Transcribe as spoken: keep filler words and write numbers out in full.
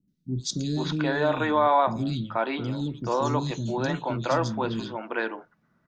Busqué de arriba abajo, cariño, y todo lo que pude encontrar fue su sombrero.